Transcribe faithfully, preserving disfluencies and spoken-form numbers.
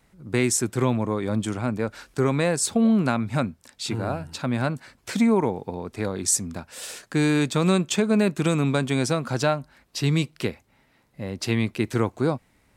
베이스 드럼으로 연주를 하는데요. 드럼에 송남현 씨가 음. 참여한 트리오로 되어 있습니다. 그 저는 최근에 들은 음반 중에서는 가장 재밌게 예, 재밌게 들었고요.